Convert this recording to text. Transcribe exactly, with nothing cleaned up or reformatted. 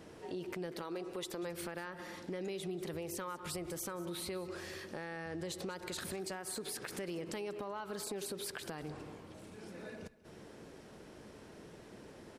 e que naturalmente depois também fará na mesma intervenção a apresentação do seu, uh, das temáticas referentes à Subsecretaria. Tem a palavra, senhor Subsecretário.